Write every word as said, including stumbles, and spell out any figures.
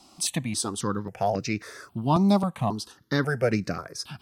to be some sort of apology. One never comes. Everybody dies.